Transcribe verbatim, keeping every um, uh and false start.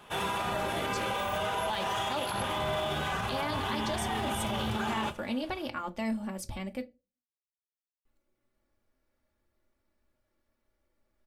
like hella. And I just want to say that for anybody out there who has panic attacks,